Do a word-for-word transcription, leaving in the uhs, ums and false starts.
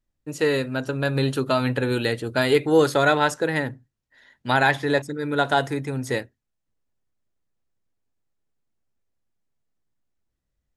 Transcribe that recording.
इनसे मतलब मैं मिल चुका हूँ, इंटरव्यू ले चुका है। एक वो सौरभ भास्कर हैं, महाराष्ट्र इलेक्शन में मुलाकात हुई थी उनसे।